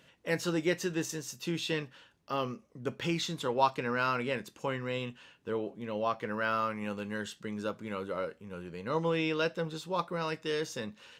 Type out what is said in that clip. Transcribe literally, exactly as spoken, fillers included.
And so they get to this institution. Um, the patients are walking around. Again, it's pouring rain. They're, you know, walking around. You know, the nurse brings up, you know, are, you know, do they normally let them just walk around like this? And